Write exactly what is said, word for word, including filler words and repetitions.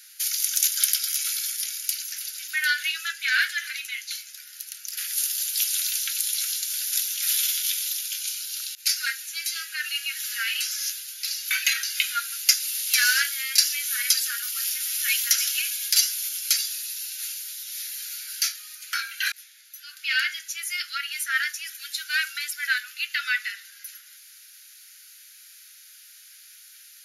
मैं डाल रही हूँ मैं प्याज और हरी मिर्च। तो अच्छे से हम कर लेंगे फ्राई। प्याज है इसमें सारे मसालों को अच्छे से फ्राई कर लेंगे। तो प्याज अच्छे से और ये सारा चीज भून चुका है। मैं इसमें डालूंगी टमाटर।